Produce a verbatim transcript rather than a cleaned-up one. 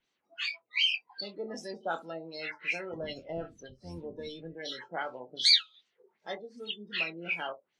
Thank goodness they stopped laying eggs, because they were laying every single day, even during the travel. Because I just moved into my new house,